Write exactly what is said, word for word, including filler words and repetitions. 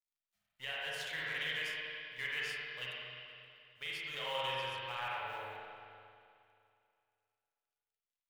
Yeah, that's true. And you're just, you're just like, basically all it is is I have a role.